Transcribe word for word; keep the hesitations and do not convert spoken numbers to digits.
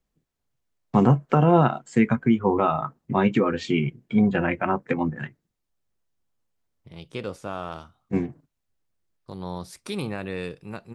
まあ、だったら、性格いい方が、まあ、息はあるし、いいんじゃないかなって思うんだよね。えーけどさ、うん。その好きになる、な、